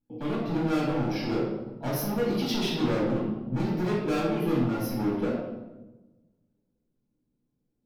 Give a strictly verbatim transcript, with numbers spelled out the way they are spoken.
Komponent dilimlerden oluşuyor. Aslında iki çeşidi var bunun. Bir direkt vergi üzerinden sigorta.